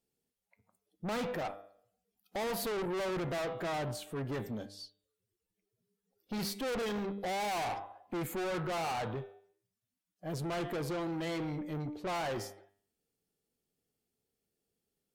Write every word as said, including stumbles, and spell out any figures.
Micah also wrote about God's forgiveness. He stood in awe before God, as Micah's own name implies.